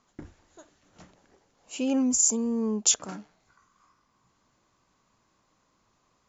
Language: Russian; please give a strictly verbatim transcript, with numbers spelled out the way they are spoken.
фильм синичка